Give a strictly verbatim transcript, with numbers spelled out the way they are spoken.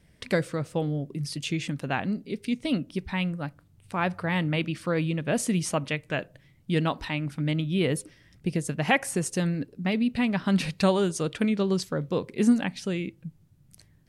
to go through a formal institution for that. And if you think you're paying like five grand maybe for a university subject that you're not paying for many years because of the HECS system, maybe paying one hundred dollars or twenty dollars for a book isn't actually